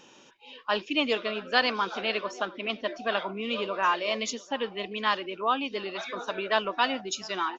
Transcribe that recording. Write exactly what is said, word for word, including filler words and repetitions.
Al fine di organizzare e mantenere costantemente attiva la community locale, è necessario determinare dei ruoli e delle responsabilità locali o decisionali.